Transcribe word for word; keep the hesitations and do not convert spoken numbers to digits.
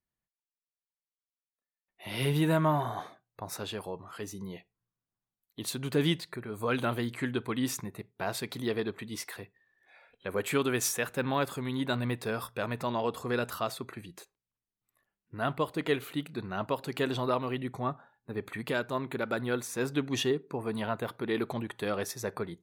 Évidemment, pensa Jérôme, résigné. Il se douta vite que le vol d'un véhicule de police n'était pas ce qu'il y avait de plus discret. La voiture devait certainement être munie d'un émetteur permettant d'en retrouver la trace au plus vite. N'importe quel flic de n'importe quelle gendarmerie du coin n'avait plus qu'à attendre que la bagnole cesse de bouger pour venir interpeller le conducteur et ses acolytes.